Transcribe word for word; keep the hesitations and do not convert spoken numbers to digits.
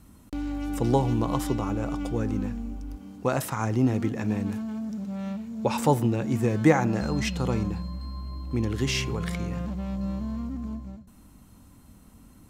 فاللهم أفض على أقوالنا وأفعالنا بالأمانة، واحفظنا إذا بعنا أو اشترينا من الغش والخيانة.